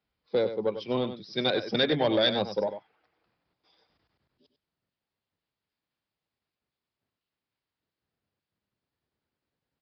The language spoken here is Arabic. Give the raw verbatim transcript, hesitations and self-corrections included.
في في برشلونه انتوا السنه السنه دي مولعينها الصراحه.